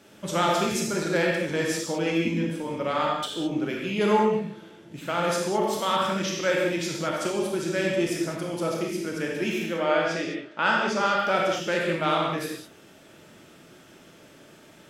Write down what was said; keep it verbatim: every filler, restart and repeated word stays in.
Und zwar als Vizepräsident, geschätzte Kolleginnen von Rat und Regierung. Ich kann es kurz machen, ich spreche nicht als Fraktionspräsident, wie es der Kantonsratspräsident richtigerweise angesagt hat. Ich spreche im Namen des